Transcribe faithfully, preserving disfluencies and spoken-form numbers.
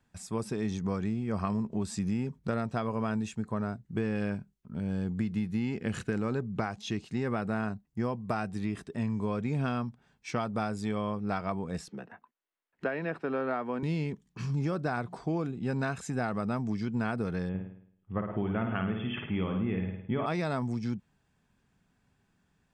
وسواس اجباری یا همون او سی دی دارن طبقه بندیش میکنن. به بی دی دی اختلال بدشکلی بدن یا بدریخت انگاری هم شاید بعضیا لقب و اسم بدن. در این اختلال روانی یا در کل یا نقصی در بدن وجود نداره و کلا همه چیز خیالیه، یا اگر هم وجود